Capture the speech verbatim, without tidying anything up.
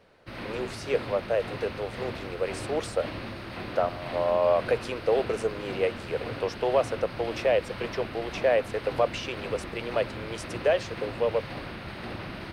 не у всех хватает вот этого внутреннего ресурса, там, э, каким-то образом не реагировать. То, что у вас это получается, причем получается это вообще не воспринимать и не нести дальше, это